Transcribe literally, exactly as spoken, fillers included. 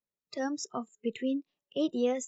terms of between eight years